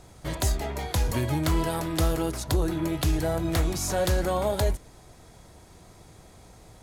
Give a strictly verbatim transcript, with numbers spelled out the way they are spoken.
بمیرم برات گل میگیرم نی سر راهت.